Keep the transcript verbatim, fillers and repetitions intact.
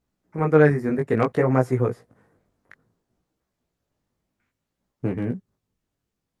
tomando la decisión de que no quiero más hijos. Ujú.